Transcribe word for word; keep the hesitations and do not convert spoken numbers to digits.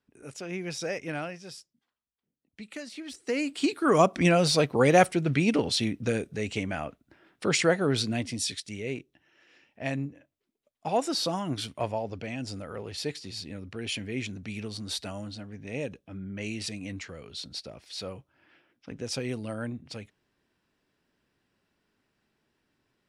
That's what he was saying, you know, he just because he was they he grew up, you know, it's like right after the Beatles, he the they came out. First record was in nineteen sixty-eight. And all the songs of all the bands in the early sixties, you know, the British Invasion, the Beatles and the Stones and everything, they had amazing intros and stuff. So it's like that's how you learn. It's like